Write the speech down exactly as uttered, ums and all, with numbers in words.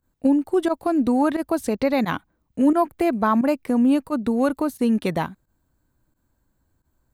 ᱩᱱᱠᱩ ᱡᱚᱠᱷᱚᱱ ᱫᱩᱣᱟᱹᱨ ᱨᱮᱠᱚ ᱥᱮᱴᱮᱨ ᱮᱱᱟ, ᱩᱱ ᱚᱠᱛᱮ ᱵᱟᱸᱵᱽᱲᱮ ᱠᱟᱹᱢᱤᱭᱟᱹ ᱠᱚ ᱫᱩᱣᱟᱹᱨ ᱠᱚ ᱥᱤᱧ ᱠᱮᱫᱟ ᱾